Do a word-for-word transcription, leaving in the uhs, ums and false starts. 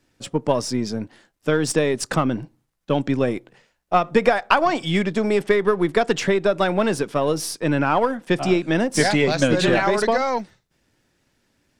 football season. Thursday, it's coming. Don't be late. Uh, big guy, I want you to do me a favor. We've got the trade deadline. When is it, fellas? In an hour? fifty-eight uh, minutes? fifty-eight yeah, minutes. Yeah. An hour to go.